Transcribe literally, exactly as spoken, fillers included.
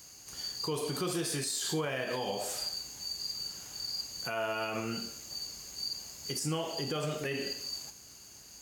Of course, because this is squared off, um, it's not, it doesn't, they,